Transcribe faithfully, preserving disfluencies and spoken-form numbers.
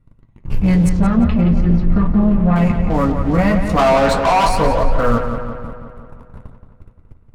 In some cases, purple, white, or red flowers also occur.